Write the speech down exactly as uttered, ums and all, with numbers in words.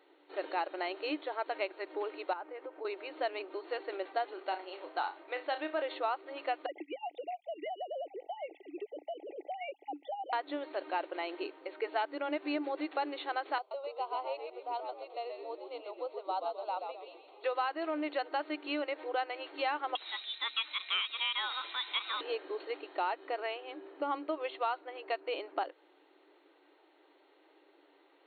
सरकार बनाएंगे। जहां तक एग्जिट पोल की बात है तो कोई भी सर्वे एक दूसरे से मिलता जुलता नहीं होता। मैं सर्वे पर विश्वास नहीं करता। राज्यों में सरकार बनाएंगे। इसके साथ ही उन्होंने पीएम मोदी पर निशाना साधते हुए कहा है कि प्रधानमंत्री नरेंद्र मोदी ने लोगों से वादा खिलाफी की। जो वादे उन्होंने जनता से किए उन्हें पूरा नहीं किया। हम एक दूसरे की काट कर रहे हैं तो हम तो विश्वास नहीं करते इन पर।